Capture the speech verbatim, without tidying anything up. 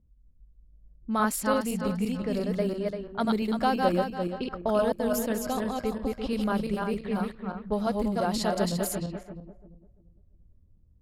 Master ਦੀ degree ਕਰਨ ਲਈ America ਗਈ ਇੱਕ ਔਰਤ ਨੂੰ ਸੜਕਾਂ ਉੱਤੇ ਭੁੱਖੇ ਮਰਦੀ ਵੇਖਣਾ ਬਹੁਤ ਨਿਰਾਸ਼ਾਜਨਕ ਸੀ।